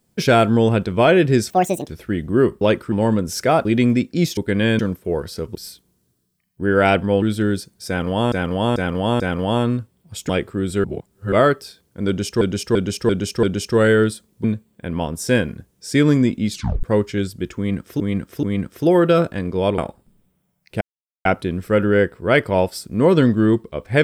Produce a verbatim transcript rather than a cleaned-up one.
The admiral had divided his forces into three groups, light crew Norman Scott leading the eastern force of Rear Admiral cruisers San Juan, San Juan, San Juan, San Juan, light cruiser Hubert, and the destroy, destroy, destroy, destroy destroyers and Monsin, sealing the eastern approaches between, between Florida and Guadalcanal. Captain Frederick Reichhoff's northern group of heavy